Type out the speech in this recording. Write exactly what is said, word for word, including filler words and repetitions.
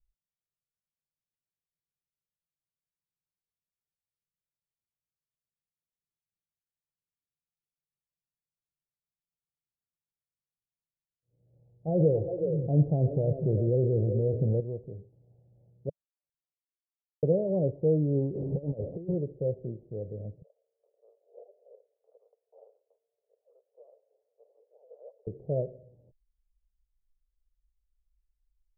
Hi there, I'm Tom Foster, the editor of American Woodworker. Today I want to show you one of my favorite accessories for a bandsaw. To cut